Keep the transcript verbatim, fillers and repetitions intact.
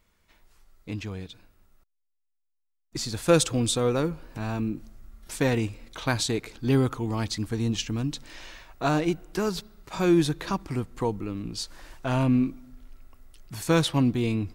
Enjoy it. This is a first horn solo, um, fairly classic lyrical writing for the instrument. Uh, it does pose a couple of problems. Um, the first one being